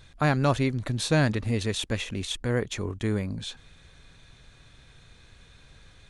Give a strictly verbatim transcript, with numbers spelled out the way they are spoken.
I am not even concerned in his especially spiritual doings.